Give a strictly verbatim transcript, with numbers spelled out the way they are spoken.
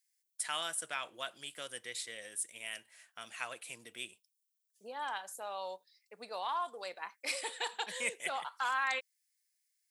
Tell us about what Miko the Dish is and um, how it came to be. Yeah, so if we go all the way back, so I